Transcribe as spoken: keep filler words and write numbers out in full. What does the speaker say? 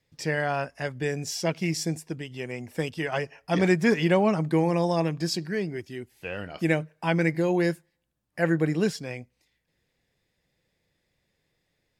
Tara, have been sucky since the beginning. Thank you. I, I'm yeah. going to do it. You know what? I'm going all on. I'm disagreeing with you. Fair enough. You know, I'm going to go with everybody listening.